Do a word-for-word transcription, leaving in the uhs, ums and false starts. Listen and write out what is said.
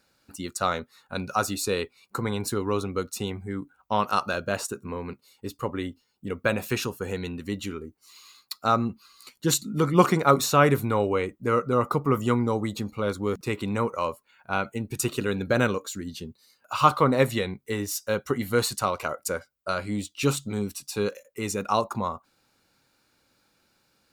of time. And as you say, coming into a Rosenborg team who aren't at their best at the moment is probably, you know, beneficial for him individually. Um, just look, looking outside of Norway, there, there are a couple of young Norwegian players worth taking note of, um, in particular in the Benelux region. Hakon Evjen is a pretty versatile character uh, who's just moved to is at Alkmaar.